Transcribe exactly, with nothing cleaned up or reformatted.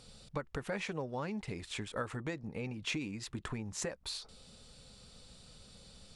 But professional wine tasters are forbidden any cheese between sips.